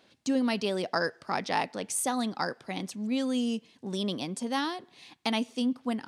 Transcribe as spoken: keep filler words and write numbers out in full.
doing my daily art project, like selling art prints, really leaning into that. And I think when